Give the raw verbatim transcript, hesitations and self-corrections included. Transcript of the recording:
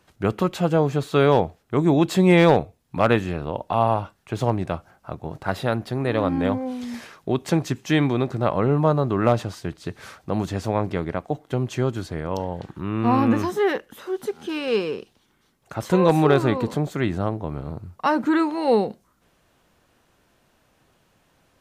몇 호 찾아오셨어요? 여기 오 층이에요. 말해주셔서 아 죄송합니다 하고 다시 한층 내려갔네요. 음. 오 층 집주인분은 그날 얼마나 놀라셨을지 너무 죄송한 기억이라 꼭 좀 지워주세요. 음. 아 근데 사실 솔직히 같은 층수... 건물에서 이렇게 층수를 이상한 거면 아 그리고